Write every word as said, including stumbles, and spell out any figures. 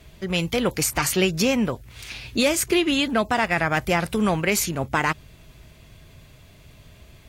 realmente lo que estás leyendo. Y a escribir no para garabatear tu nombre, sino para